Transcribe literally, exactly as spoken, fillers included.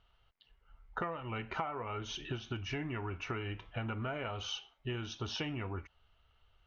Currently, Kairos is the junior retreat and Emmaus is the senior retreat.